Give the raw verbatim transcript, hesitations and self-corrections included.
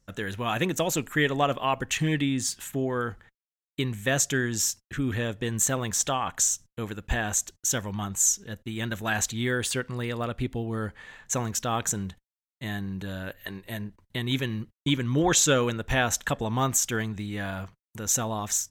out there as well. I think it's also created a lot of opportunities for investors who have been selling stocks over the past several months. At the end of last year, certainly a lot of people were selling stocks, and and uh, and and and even even more so in the past couple of months during the uh, the sell-offs